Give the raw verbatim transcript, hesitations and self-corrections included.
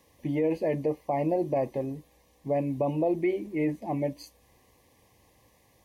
appears at the final battle when Bumblebee is amidst